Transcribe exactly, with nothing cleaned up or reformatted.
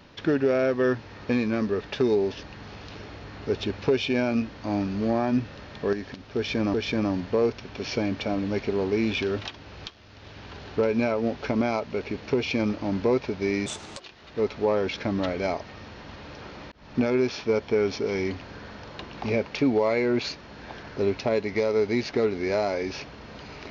screwdriver, any number of tools that you push in on one, or you can push in on, push in on both at the same time to make it a little easier. Right now it won't come out, but if you push in on both of these, both wires come right out. Notice that there's a, you have two wires that are tied together. These go to the eyes.